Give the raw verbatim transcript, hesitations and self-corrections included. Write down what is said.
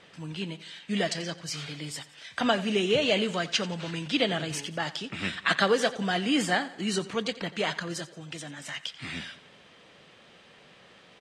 mwingine yule ataweza kuziendeleza kama vile yeye alivyoachia mambo mengine na Rais Kibaki mm -hmm. akaweza kumaliza hizo project na pia akaweza kuongeza na zake. Mm -hmm.